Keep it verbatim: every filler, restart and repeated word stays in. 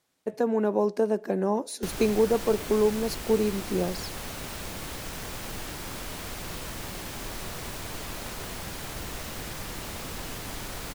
Coberta amb una volta de canó sostinguda per columnes corínties.